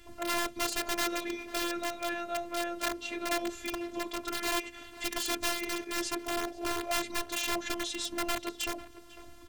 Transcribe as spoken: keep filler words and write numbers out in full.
Mas a cada dali, vai andando, vai andando, vai andando, chega ao fim, volta outra vez. Fica sempre aí, vê sempre ao rua, as matas chão, chama-se isso uma lata de chão.